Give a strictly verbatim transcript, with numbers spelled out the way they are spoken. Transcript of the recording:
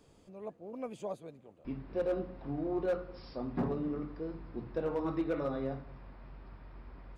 എന്നുള്ള പൂർണ്ണ വിശ്വാസം എനിക്കുണ്ട്. ഇത്തരം ക്രൂര സംഭവങ്ങൾക്ക് ഉത്തരവാദികളായ